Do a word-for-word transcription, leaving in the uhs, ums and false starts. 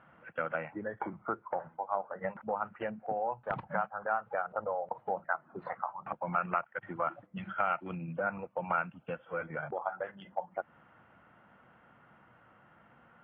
เจ้าใดที่ในศูนย์ฝึกของพวกเขาก็ยังบ่ทันเพียงพอกับการทางด้านการทะนองโครงการฝึกให้เขาประมาณรัฐก็ถือว่ายังขาดทุนด้านงบประมาณที่จะช่วยเหลือบ่ทันได้มีความ